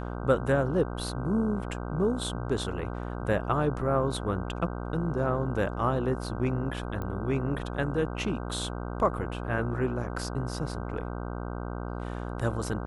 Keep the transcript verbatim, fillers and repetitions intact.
but their lips moved most busily, their eyebrows went up and down, their eyelids winked and winked, and their cheeks puckered and relaxed incessantly. There was an